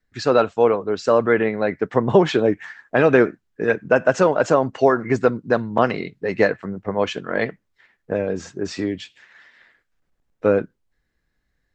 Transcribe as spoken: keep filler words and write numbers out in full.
if you saw that photo, they're celebrating like the promotion. Like I know they that that's how that's how important, because the the money they get from the promotion, right, uh, is is huge. But